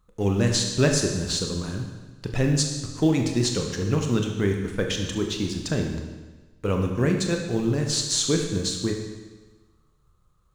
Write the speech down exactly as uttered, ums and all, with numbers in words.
or less blessedness of a man depends, according to this doctrine, not on the degree of perfection to which he is attained, but on the greater or less swiftness with